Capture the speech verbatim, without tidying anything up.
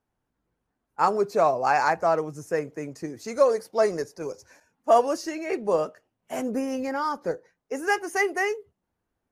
I'm with y'all. I, I thought it was the same thing too. She gonna explain this to us. Publishing a book and being an author. Isn't that the same thing?